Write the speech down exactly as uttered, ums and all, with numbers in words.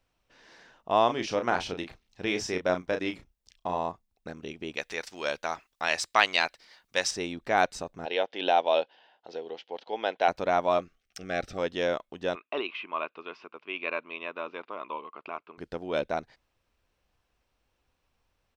A műsor második részében pedig a nemrég véget ért Vuelta a Españát beszéljük át Szatmári Attilával, az Eurosport kommentátorával, mert hogy uh, ugyan elég sima lett az összetett végeredménye, de azért olyan dolgokat láttunk itt a Vueltán,